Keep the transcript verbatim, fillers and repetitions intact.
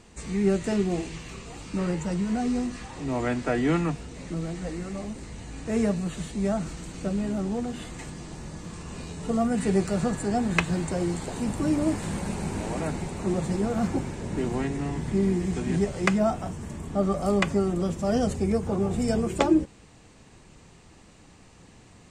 Yo ya tengo noventa y un años. noventa y uno. noventa y uno. Ella pues ya también algunos. Solamente de casados tenemos sesenta y cinco hijos. Ahora. Con la señora. Qué bueno. Y, y ya, y ya a, a, a lo que las parejas que yo conocí ya no están.